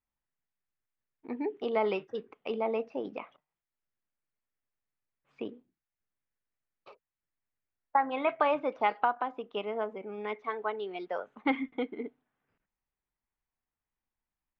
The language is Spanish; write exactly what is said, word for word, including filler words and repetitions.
Ujú, y la lechita, y la leche y ya. Sí. También le puedes echar papas si quieres hacer una changua nivel dos.